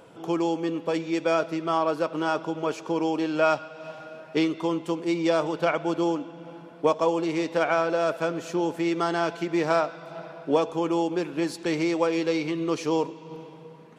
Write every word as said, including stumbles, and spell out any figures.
كلوا من طيبات ما رزقناكم واشكروا لله إن كنتم إياه تعبدون. وقوله تعالى فامشوا في مناكبها وكلوا من رزقه وإليه النشور.